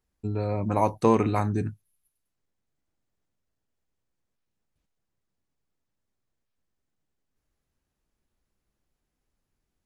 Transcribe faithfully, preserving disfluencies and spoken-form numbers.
ال- من العطار اللي عندنا.